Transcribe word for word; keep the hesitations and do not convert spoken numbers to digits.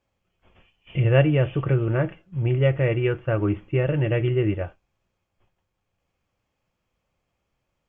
Edari azukredunak milaka heriotza goiztiarren eragile dira.